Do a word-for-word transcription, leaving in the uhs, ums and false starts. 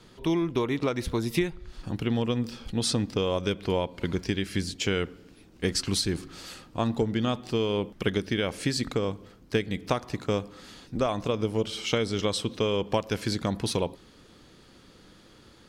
Tool dorit la dispoziție? În primul rând, nu sunt adeptul a pregătirii fizice exclusiv. Am combinat pregătirea fizică, tehnic-tactică. Da, într-adevăr, șaizeci la sută partea fizică am pus-o la